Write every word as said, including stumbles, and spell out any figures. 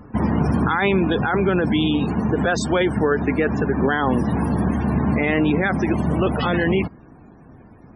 I'm the, I'm going to be the best way for it to get to the ground. And you have to look underneath